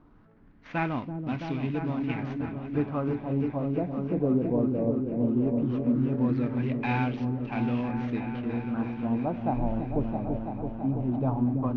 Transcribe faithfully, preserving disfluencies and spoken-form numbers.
سلام، من سهیل بانی هستم. به تازه‌ترین پادکست صدای بازار درباره پیشبینی بازارهای ارز، طلا، سکه، مسکن و سهام خوش آمدید. این هجدهمین